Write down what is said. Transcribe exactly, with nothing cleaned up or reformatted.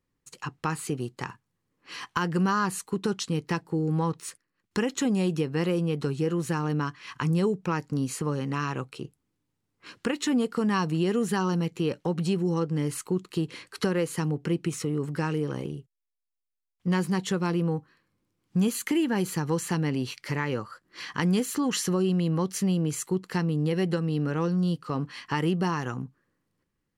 a pasivita. Ak má skutočne takú moc, prečo nejde verejne do Jeruzalema a neuplatní svoje nároky? Prečo nekoná v Jeruzaleme tie obdivuhodné skutky, ktoré sa mu pripisujú v Galilei? Naznačovali mu: neskrývaj sa v osamelých krajoch a neslúž svojimi mocnými skutkami nevedomým roľníkom a rybárom.